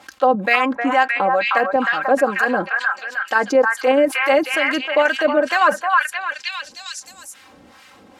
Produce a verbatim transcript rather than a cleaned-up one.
तो बँड कित्याक आवडटा तें म्हाका समजना. ताचेर तेच तेच संगीत परते परते वाजता.